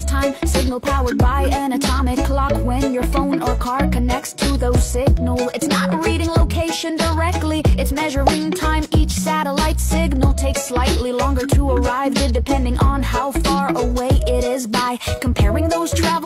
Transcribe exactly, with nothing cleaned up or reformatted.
Time signal powered by an atomic clock. When your phone or car connects to those signal, it's not reading location directly, it's measuring time. Each satellite signal takes slightly longer to arrive, depending on how far away it is. By comparing those travel